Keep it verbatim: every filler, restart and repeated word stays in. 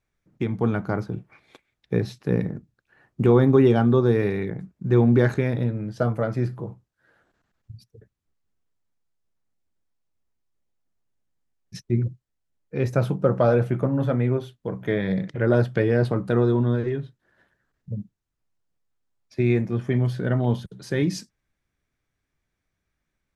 tiempo en la cárcel. Este, yo vengo llegando de, de un viaje en San Francisco. Sí, está súper padre. Fui con unos amigos porque era la despedida de soltero de uno de ellos. Sí, entonces fuimos, éramos seis.